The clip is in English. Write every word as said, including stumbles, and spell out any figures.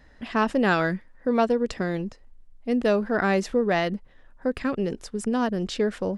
Half an hour, her mother returned, and though her eyes were red, her countenance was not uncheerful.